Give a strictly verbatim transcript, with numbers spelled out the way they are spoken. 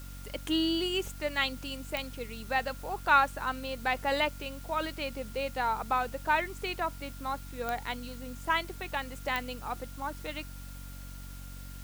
at least the nineteenth century, where the forecasts are made by collecting qualitative data about the current state of the atmosphere and using scientific understanding of atmospheric